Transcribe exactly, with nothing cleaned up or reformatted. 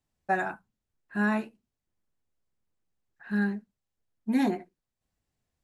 から、はい。はい。ねえ。